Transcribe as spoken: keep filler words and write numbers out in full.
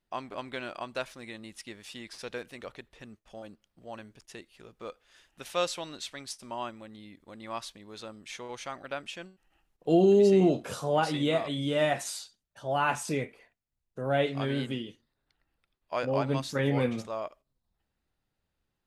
I'm I'm gonna I'm definitely gonna need to give a few because I don't think I could pinpoint one in particular. But the first one that springs to mind when you when you asked me was um Shawshank Redemption. Oh, cla yeah, that? yes, classic, great movie. I, mean, I, I must have watched that